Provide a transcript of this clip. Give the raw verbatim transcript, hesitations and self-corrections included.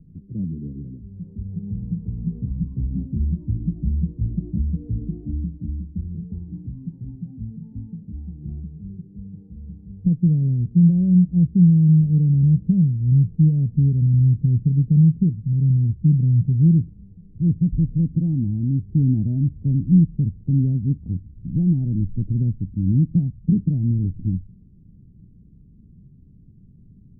Radio Berlin. Festival Sundalan Asunan Romanokan Inisia Pi Romani Kajserdikanikid Moronarski Branko Gurik. Slušate Svet Roma, emisiju na romskom i srpskom jeziku. Za narednih četrdeset minuta pripremili smo